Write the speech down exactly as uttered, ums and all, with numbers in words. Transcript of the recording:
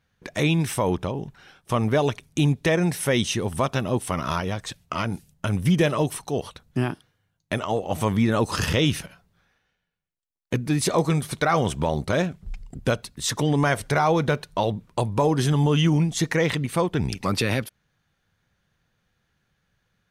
Eén foto van welk intern feestje of wat dan ook van Ajax aan, aan wie dan ook verkocht. Ja. En al, of van wie dan ook gegeven. Het is ook een vertrouwensband, hè? Dat, ze konden mij vertrouwen dat al, al boden ze een miljoen, ze kregen die foto niet. Want je hebt